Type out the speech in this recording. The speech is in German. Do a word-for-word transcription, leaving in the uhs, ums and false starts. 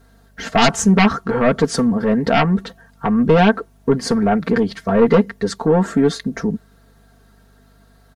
Schwarzenbach gehörte zum Rentamt Amberg und zum Landgericht Waldeck des Kurfürstentums.